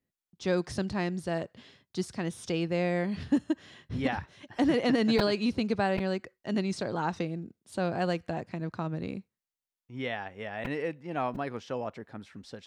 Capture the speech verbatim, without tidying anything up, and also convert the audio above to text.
jokes sometimes that just kind of stay there. Yeah. and then and then you're like, you think about it and you're like, and then you start laughing. So I like that kind of comedy. Yeah, yeah. And it, it you know, Michael Showalter comes from such